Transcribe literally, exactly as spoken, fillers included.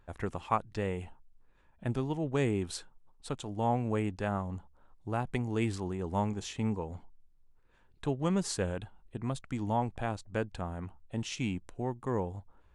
after the hot day, and the little waves, such a long way down, lapping lazily along the shingle, till Wemyss said it must be long past bedtime, and she, poor girl,